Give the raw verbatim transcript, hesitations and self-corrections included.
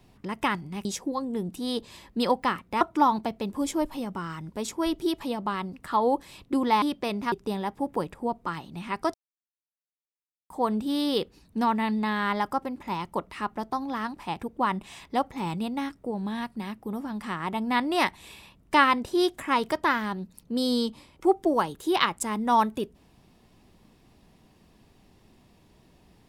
ละกันนะมีช่วงหนึ่งที่มีโอกาสได้ทดลองไปเป็นผู้ช่วยพยาบาลไปช่วยพี่พยาบาลเขาดูแลที่เป็นทั้งติดเตียงและผู้ป่วยทั่วไปนะคะก็คนที่นอนนานๆแล้วก็เป็นแผลกดทับแล้วต้องล้างแผลทุกวันแล้วแผลเนี่ยน่ากลัวมากนะคุณผู้ฟังขาดังนั้นเนี่ยการที่ใครก็ตามมีผู้ป่วยที่อาจจะนอนติด